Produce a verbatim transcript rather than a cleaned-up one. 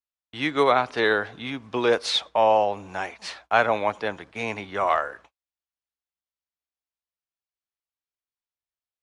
You go out there, you blitz all night. I don't want them to gain a yard.